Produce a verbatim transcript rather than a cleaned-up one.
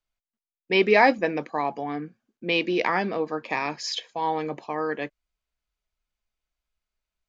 Maybe I've been the problem. Maybe I'm overcast, falling apart.